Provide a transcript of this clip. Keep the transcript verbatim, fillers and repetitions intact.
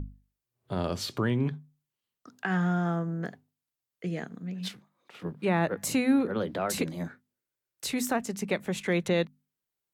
Uh, spring. Um, yeah. Let me. It's, it's yeah, two really dark two, in here. Two started to get frustrated.